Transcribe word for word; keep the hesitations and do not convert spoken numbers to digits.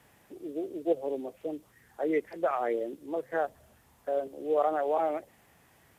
ugu horumarsan ayay ka dhacayeen marka waana waana